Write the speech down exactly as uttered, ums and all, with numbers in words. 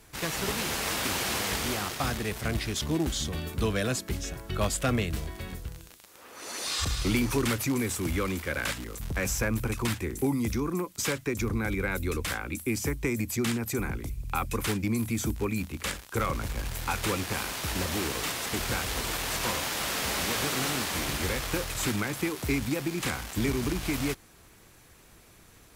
Via Padre Francesco Russo, dove la spesa costa meno. L'informazione su Ionica Radio è sempre con te. Ogni giorno sette giornali radio locali e sette edizioni nazionali. Approfondimenti su politica, cronaca, attualità, lavoro, spettacolo, sport. Gli aggiornamenti in diretta su meteo e viabilità. Le rubriche di